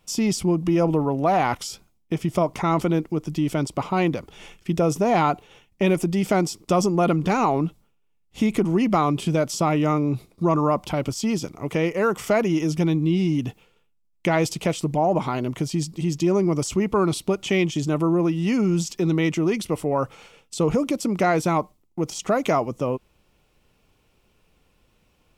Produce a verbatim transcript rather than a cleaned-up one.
Cease would be able to relax if he felt confident with the defense behind him. If he does that, and if the defense doesn't let him down, he could rebound to that Cy Young runner-up type of season, okay? Erick Fedde is going to need guys to catch the ball behind him because he's he's dealing with a sweeper and a split change he's never really used in the major leagues before. So he'll get some guys out with the strikeout with those.